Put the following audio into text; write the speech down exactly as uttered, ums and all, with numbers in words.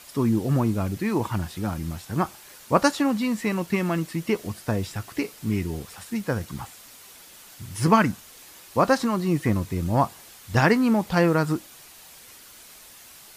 という思いがあるというお話がありましたが、私の人生のテーマについてお伝えしたくてメールをさせていただきます。ズバリ、私の人生のテーマは誰にも頼らず